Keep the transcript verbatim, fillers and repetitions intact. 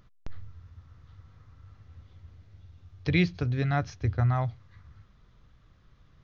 триста двенадцатый канал